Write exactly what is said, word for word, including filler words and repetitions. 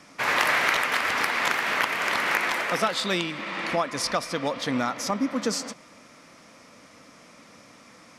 I was actually quite disgusted watching that. Some people just